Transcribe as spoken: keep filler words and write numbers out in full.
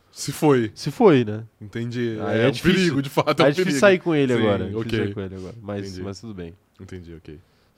Se foi. Se foi, né? Entendi. Aí é, é um difícil, perigo, de fato. É, é um difícil perigo. sair com ele Sim, agora. É okay. sair com ele agora. Mas, mas tudo bem. Entendi, ok.